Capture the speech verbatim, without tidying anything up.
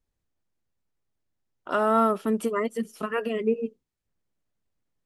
اه، فانت عايزة تتفرجي عليه.